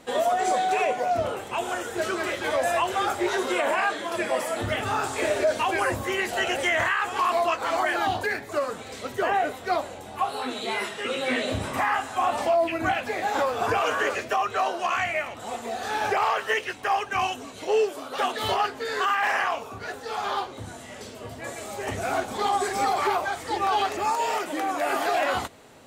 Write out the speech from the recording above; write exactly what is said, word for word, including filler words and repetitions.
I want to see you get, I want to see you get half my fucking rep. I want to see this nigga get half my fucking rep. Let's go, let's go. I want to see this nigga get half my fucking rep. Y'all niggas don't know who I am. Y'all niggas don't know who the fuck I am. Let's go. Let's go, let's go, let's go.